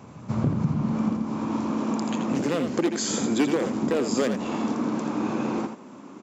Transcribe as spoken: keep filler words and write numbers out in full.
Гран-прикс дзюдо Казань.